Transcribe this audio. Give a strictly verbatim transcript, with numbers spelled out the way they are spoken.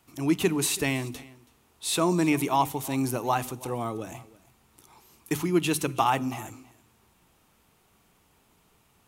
and we could withstand so many of the awful things that life would throw our way if we would just abide in him.